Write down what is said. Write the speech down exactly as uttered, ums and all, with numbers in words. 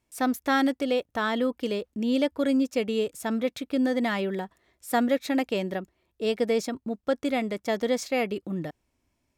സംസ്ഥാനത്തിലെ താലൂക്കിലെ നീലക്കുറിഞ്ഞിച്ചെടിയെ സംരക്ഷിക്കുന്നതിനായുള്ള സംരക്ഷണ കേന്ദ്രം ഏകദേശം മുപ്പത്തിരണ്ട് ചതുരശ്ര അടി ഉണ്ട്